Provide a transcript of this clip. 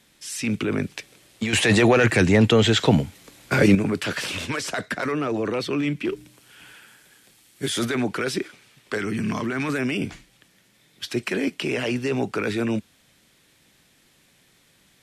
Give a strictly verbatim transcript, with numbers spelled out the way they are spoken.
simplemente. ¿Y usted llegó a la alcaldía entonces cómo? Ay, no me, no me sacaron a gorrazo limpio. Eso es democracia, pero no hablemos de mí. ¿Usted cree que hay democracia en un